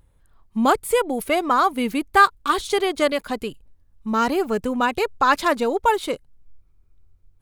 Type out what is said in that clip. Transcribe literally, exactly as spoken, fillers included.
મત્સ્ય બુફેમાં વિવિધતા આશ્ચર્યજનક હતી! મારે વધુ માટે પાછા જવું પડશે.